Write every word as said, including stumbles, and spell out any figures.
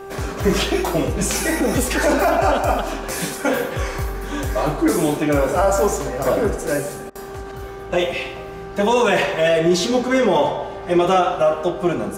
結構持ってしてるんですか。握力持っていかれます。あ、そうですね。握力つらいですね。はい。ということで、えー、に種目めも、えー、またラットプルなんです